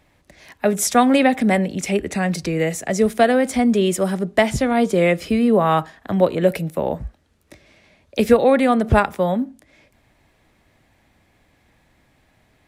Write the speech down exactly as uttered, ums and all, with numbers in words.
I would strongly recommend that you take the time to do this, as your fellow attendees will have a better idea of who you are and what you're looking for. If you're already on the platform,